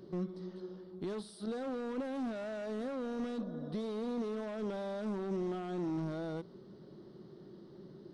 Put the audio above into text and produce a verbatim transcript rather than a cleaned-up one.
يصلونها يوم الدين وما هم عنها